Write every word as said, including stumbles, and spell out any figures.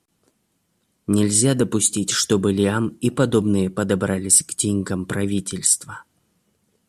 Нельзя допустить, чтобы Лиам и подобные подобрались к деньгам правительства.